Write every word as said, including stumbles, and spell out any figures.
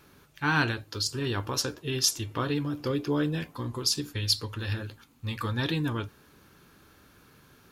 Hääletus leiab aset Eesti parima toiduaine konkursi Facebook lehel ning on erinevalt